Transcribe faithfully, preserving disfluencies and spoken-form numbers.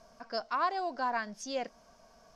Dacă are o garanție